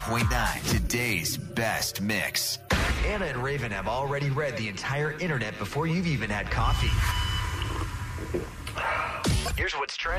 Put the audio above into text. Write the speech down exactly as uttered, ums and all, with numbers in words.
point nine, today's best mix. Anna and Raven have already read the entire internet before you've even had coffee. Here's what's trending.